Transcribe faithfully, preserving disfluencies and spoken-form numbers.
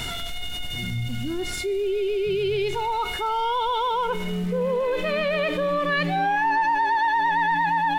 Je suis encore tous les tours de